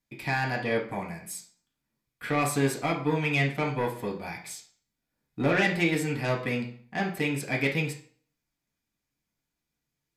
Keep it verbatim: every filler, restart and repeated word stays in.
can at their opponents. Crosses are booming in from both fullbacks. Llorente isn't helping and things are getting